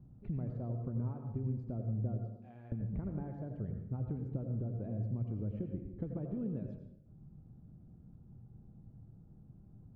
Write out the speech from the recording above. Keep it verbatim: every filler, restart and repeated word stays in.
myself for not doing studs and duds and kind of max entering, not doing studs and duds as much as I should be. Because by doing this,